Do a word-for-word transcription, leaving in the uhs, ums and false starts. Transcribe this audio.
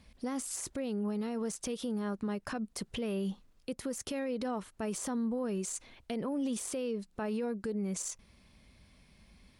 Last spring when I was taking out my cub to play, it was carried off by some boys and only saved by your goodness.